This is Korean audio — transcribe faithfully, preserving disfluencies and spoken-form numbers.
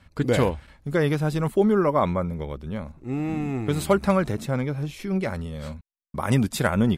그렇죠. 네. 그러니까 이게 사실은 포뮬러가 안 맞는 거거든요. 음. 그래서 설탕을 대체하는 게 사실 쉬운 게 아니에요. 많이 넣질 않으니까.